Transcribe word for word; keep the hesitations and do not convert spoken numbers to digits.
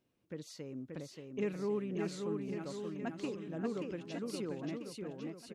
per sempre, per sempre errori in assoluto, ma che la loro percezione